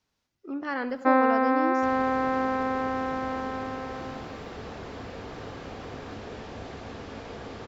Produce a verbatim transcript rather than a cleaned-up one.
این پرنده فوق‌العاده نیست؟